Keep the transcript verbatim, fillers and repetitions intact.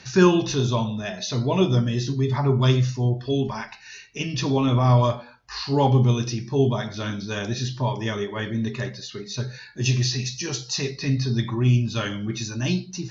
filters on there. So one of them is that we've had a wave four pullback into one of our probability pullback zones there. This is part of the Elliott wave indicator suite. So as you can see, it's just tipped into the green zone, which is an eighty